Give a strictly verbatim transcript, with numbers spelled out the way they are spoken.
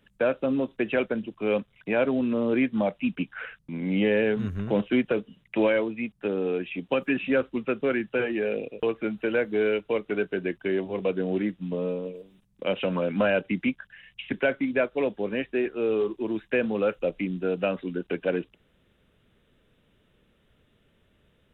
Pe asta în mod special pentru că ea are un ritm atipic. E uh-huh. construită, tu ai auzit uh, și poate și ascultătorii tăi uh, o să înțeleagă foarte repede că e vorba de un ritm uh, așa mai, mai atipic și practic de acolo pornește uh, rustemul ăsta fiind uh, dansul despre care